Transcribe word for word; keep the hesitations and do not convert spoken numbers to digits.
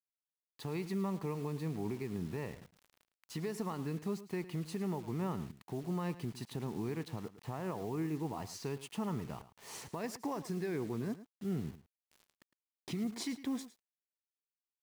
저희 집만 그런 건지는 모르겠는데 집에서 만든 토스트에 김치를 먹으면 고구마의 김치처럼 의외로 잘, 잘 어울리고 맛있어요. 추천합니다. 맛있을 것 같은데요, 요거는? 음. 김치 토스트